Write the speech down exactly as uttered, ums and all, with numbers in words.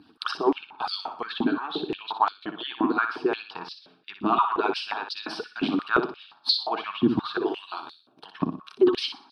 simple, post-balance, et lorsqu'on la publie, on a accès à la thèse. Et pas on a accès à la thèse H vingt-quatre sans rechercher forcément d'emploi. Et donc si